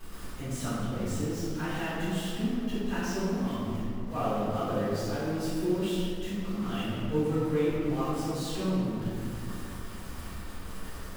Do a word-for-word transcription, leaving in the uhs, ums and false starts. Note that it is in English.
In some places, I had to stoop to pass along, while in others I was forced to climb over great blocks of stone.